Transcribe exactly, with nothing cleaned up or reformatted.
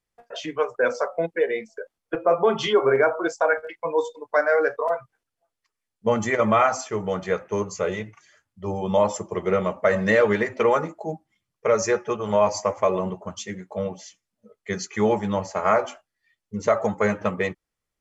dessa conferência. Deputado, bom dia, obrigado por estar aqui conosco no painel eletrônico. Bom dia, Márcio, bom dia a todos aí do nosso programa Painel Eletrônico. Prazer todo nosso estar falando contigo e com os, aqueles que ouvem nossa rádio, nos acompanham também